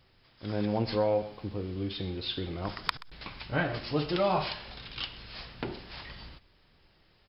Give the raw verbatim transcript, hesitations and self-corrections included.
And then once they're all completely loose, you can just screw them out. Alright, let's lift it off.